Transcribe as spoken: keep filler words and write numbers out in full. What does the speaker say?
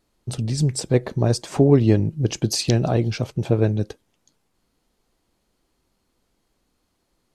zu diesem Zweck meist Folien mit speziellen Eigenschaften verwendet.